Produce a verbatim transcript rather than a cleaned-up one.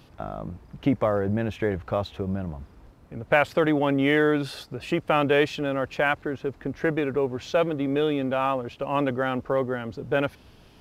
um, keep our administrative costs to a minimum. In the past thirty-one years, the Sheep Foundation and our chapters have contributed over seventy million dollars to on-the-ground programs that benefit